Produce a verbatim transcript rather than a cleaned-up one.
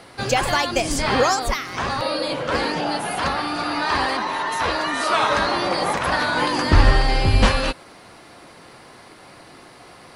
Just like this. Roll Tide.